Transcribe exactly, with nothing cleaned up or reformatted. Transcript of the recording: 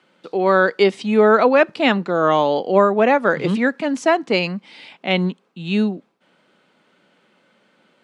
or if you're a webcam girl or whatever, mm-hmm. if you're consenting and you